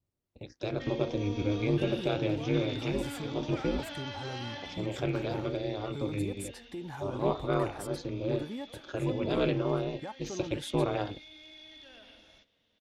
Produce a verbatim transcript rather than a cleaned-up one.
الثلاث نقط الباقيين دول بتاعت الجيو الجيو يخلصوا فيهم عشان يخلوا العيال بقى ايه عنده ال- الروح بقى والحماس اللي ايه تخلي والامل ان هو ايه لسه في الصورة يعني.